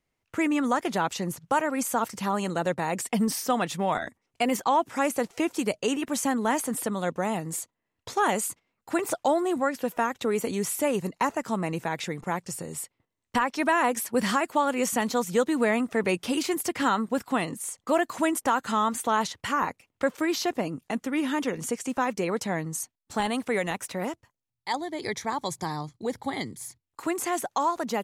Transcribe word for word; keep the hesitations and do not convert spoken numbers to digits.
premium luggage options, buttery soft Italian leather bags, and so much more. And is all priced at fifty to eighty percent less than similar brands. Plus, Quince only works with factories that use safe and ethical manufacturing practices. Pack your bags with high-quality essentials you'll be wearing for vacations to come with Quince. Go to quince.com slash pack for free shipping and three sixty-five day returns. Planning for your next trip? Elevate your travel style with Quince. Quince has all the jet